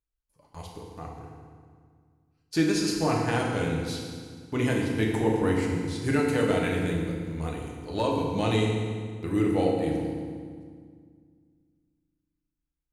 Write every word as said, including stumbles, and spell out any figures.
the hospital property. See, this is what happens when you have these big corporations who don't care about anything but money. The love of money, the root of all evil.